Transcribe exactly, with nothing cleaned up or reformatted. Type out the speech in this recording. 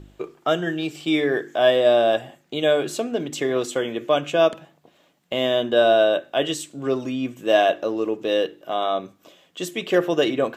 underneath here, I, uh, you know, some of the material is starting to bunch up, and uh, I just relieved that a little bit. Um, just be careful that you don't